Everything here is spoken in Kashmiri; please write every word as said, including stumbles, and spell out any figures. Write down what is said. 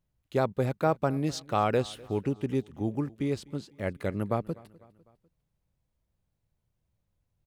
کیٛاہ بہٕ ہٮ۪کا پننِس کارڑس فوٹو تُلِتھ گوٗگٕل پے یَس منٛز ایڈ کرنہٕ باپتھ؟